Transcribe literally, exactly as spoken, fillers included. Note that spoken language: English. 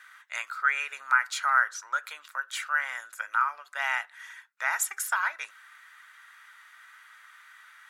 and creating my charts, looking for trends and all of that, that's exciting.